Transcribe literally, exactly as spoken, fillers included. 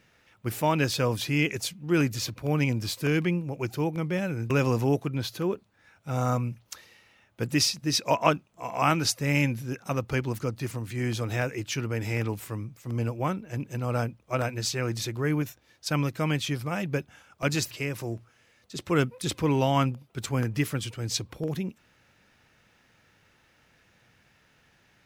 We find ourselves here. It's really disappointing and disturbing what we're talking about and the level of awkwardness to it. Um, but this, this, I, I understand that other people have got different views on how it should have been handled from, from minute one, and, and I don't, I don't necessarily disagree with some of the comments you've made. But I just careful, just put a, just put a line between a difference between supporting